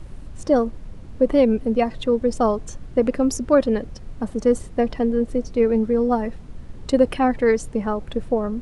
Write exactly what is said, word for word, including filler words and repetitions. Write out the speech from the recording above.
Still, with him in the actual result, they become subordinate, as it is their tendency to do in real life, to the characters they help to form.